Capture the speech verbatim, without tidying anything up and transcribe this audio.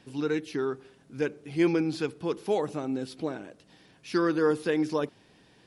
of literature that humans have put forth on this planet. Sure, there are things like